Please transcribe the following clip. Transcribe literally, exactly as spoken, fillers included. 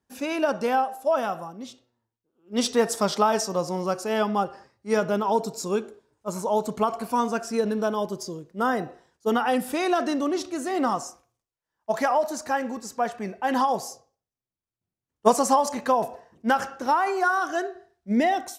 Fehler, der vorher war. Nicht, nicht jetzt Verschleiß oder so und sagst, ey, mal, hier, dein Auto zurück. Hast das Auto platt gefahren, sagst hier, nimm dein Auto zurück. Nein, sondern ein Fehler, den du nicht gesehen hast. Okay, Auto ist kein gutes Beispiel. Ein Haus. Du hast das Haus gekauft. Nach drei Jahren merkst